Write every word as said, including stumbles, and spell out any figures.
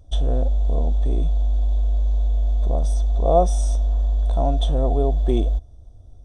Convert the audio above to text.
will be plus plus, counter will be